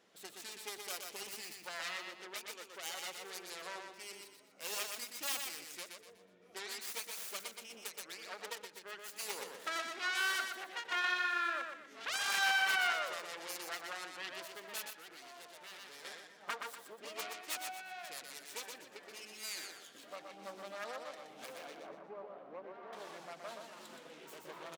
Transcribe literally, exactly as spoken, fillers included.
Massachusetts uh, Casey's Bar with the regular crowd ushering their home team's A L C championship, thirty-six seventeen victory over the Pittsburgh Steelers. On their way to have Ron Burgess from Medford, hosts will be the fifth championship in fifteen years.